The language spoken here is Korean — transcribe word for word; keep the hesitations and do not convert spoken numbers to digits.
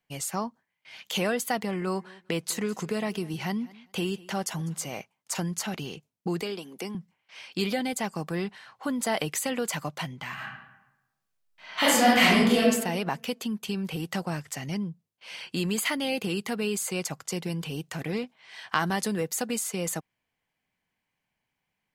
에서 계열사별로 매출을 구별하기 위한 데이터 정제, 전처리, 모델링 등 일련의 작업을 혼자 엑셀로 작업한다. 하지만 다른 계열사의 마케팅팀 데이터 과학자는 이미 사내의 데이터베이스에 적재된 데이터를 아마존 웹서비스에서